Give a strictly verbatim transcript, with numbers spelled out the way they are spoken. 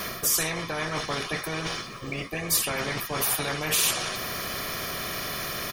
At the same time, a political meeting striving for Flemish